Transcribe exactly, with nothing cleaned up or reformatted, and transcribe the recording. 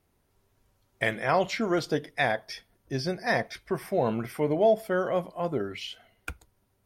An altruistic act is an act performed for the welfare of others.